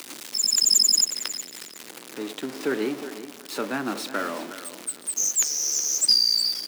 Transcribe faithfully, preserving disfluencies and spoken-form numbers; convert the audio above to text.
Page two thirty, Savannah Sparrow.